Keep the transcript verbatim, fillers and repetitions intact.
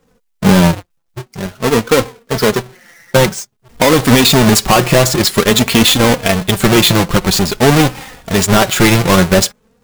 Yeah. Yeah. Okay, cool. Thanks, Walter. Thanks. All information in this podcast is for educational and informational purposes only and is not trading or investment.